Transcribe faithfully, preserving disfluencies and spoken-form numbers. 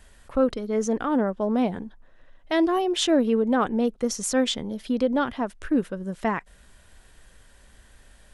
quoted as an honorable man, and I am sure he would not make this assertion if he did not have proof of the fact.